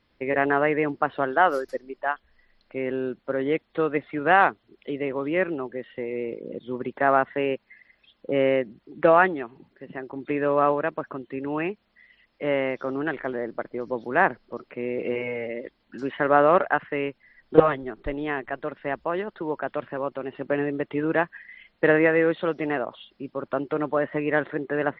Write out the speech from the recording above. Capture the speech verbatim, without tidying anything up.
que Granada y dé un paso al lado y permita que el proyecto de ciudad y de gobierno que se rubricaba hace eh, dos años, que se han cumplido ahora, pues continúe eh, con un alcalde del Partido Popular, porque eh, Luis Salvador hace dos años tenía catorce apoyos, tuvo catorce votos en ese pleno de investidura, pero a día de hoy solo tiene dos y por tanto no puede seguir al frente de la ciudad